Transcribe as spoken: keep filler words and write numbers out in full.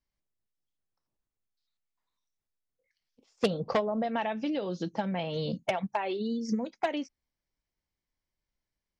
Sim, Colômbia é maravilhoso também. É um país muito parecido